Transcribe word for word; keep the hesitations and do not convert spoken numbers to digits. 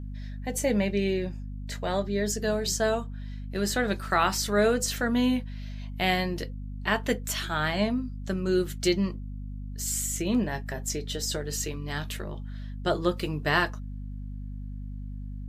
I'd say maybe twelve years ago or so. It was sort of a crossroads for me. And at the time, the move didn't seem that gutsy. It just sort of seemed natural. But looking back,